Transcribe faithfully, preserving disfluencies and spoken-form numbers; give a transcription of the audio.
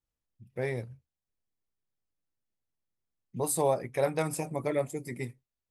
باين. بص، هو الكلام ده من ساعه ما كارلو انشيلوتي جه.